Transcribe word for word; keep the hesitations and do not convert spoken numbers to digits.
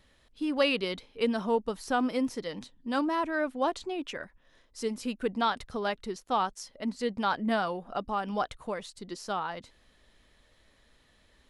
He waited in the hope of some incident, no matter of what nature, since he could not collect his thoughts and did not know upon what course to decide.